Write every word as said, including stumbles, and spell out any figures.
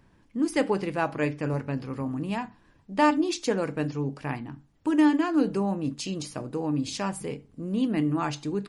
Nu se potrivea proiectelor pentru România, dar nici celor pentru Ucraina. Până în anul două mii cinci sau două mii șase, nimeni nu a știut